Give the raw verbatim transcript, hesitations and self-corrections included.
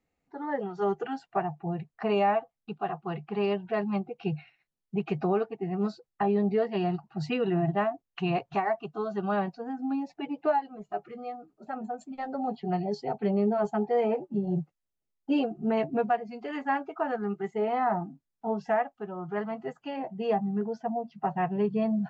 dentro de nosotros para poder crear y para poder creer realmente que, de que todo lo que tenemos hay un Dios y hay algo posible, ¿verdad? Que, que haga que todo se mueva. Entonces es muy espiritual, me está aprendiendo, o sea, me está enseñando mucho, en realidad estoy aprendiendo bastante de él y sí, me, me pareció interesante cuando lo empecé a, a usar, pero realmente es que di, a mí me gusta mucho pasar leyendo